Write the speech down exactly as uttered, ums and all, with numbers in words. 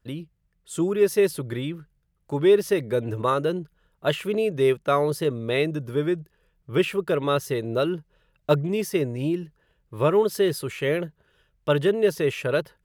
सूर्य से सुग्रीव, कुबेर से गंधमादन, अश्विनी देवताओं से मैंद-द्विविद, विश्वकर्मा से नल, अग्नि से नील, वरुण से सुषेण, पर्जन्य से शरथ